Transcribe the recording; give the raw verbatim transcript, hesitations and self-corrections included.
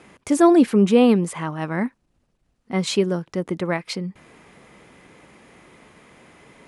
'Tis only from James, however," as she looked at the direction.